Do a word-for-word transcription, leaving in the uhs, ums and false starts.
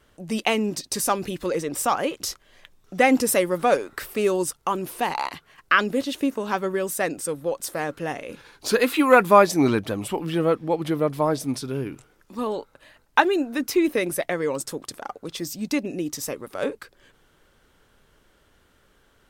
the end to some people is in sight, then to say revoke feels unfair. And British people have a real sense of what's fair play. So if you were advising the Lib Dems, what would you have, what would you have advised them to do? Well, I mean, the two things that everyone's talked about, which is you didn't need to say revoke.